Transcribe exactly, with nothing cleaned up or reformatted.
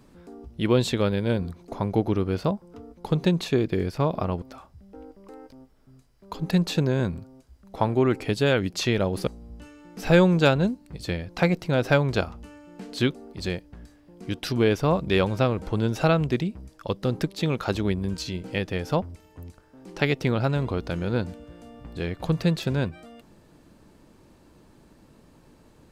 이번 시간에는 광고 그룹에서 콘텐츠에 대해서 알아보다. 콘텐츠는 광고를 게재할 위치라고 써. 사용자는 이제 타겟팅할 사용자, 즉 이제 유튜브에서 내 영상을 보는 사람들이 어떤 특징을 가지고 있는지에 대해서 타겟팅을 하는 거였다면은 이제 콘텐츠는